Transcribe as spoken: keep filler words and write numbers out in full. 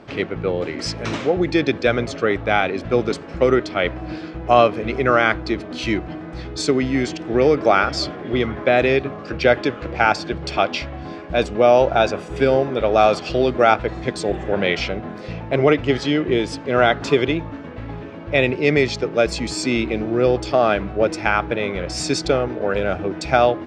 capabilities. And what we did to demonstrate that is build this prototype of an interactive cube. So we used Gorilla Glass, we embedded projective capacitive touch, as well as a film that allows holographic pixel formation. And what it gives you is interactivity and an image that lets you see in real time what's happening in a system or in a hotel.